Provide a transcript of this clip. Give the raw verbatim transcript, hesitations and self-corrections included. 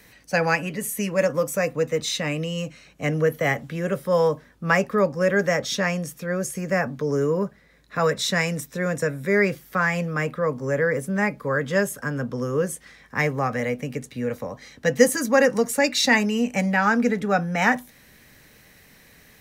So I want you to see what it looks like with it shiny and with that beautiful micro glitter that shines through. See that blue? How it shines through. It's a very fine micro glitter. Isn't that gorgeous on the blues? I love it. I think it's beautiful. But this is what it looks like shiny. And now I'm going to do a matte